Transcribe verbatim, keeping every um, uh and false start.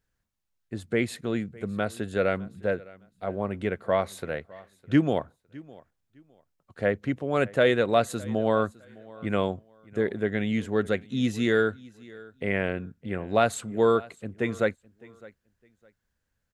is basically the message that I'm that I want to get across today. Do more. Okay, people want to tell you that less is more. You know, they're they're going to use words like easier and, you know, less work and things like.